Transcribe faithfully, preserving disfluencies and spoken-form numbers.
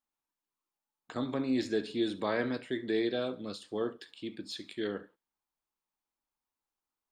Companies that use biometric data must work to keep it secure.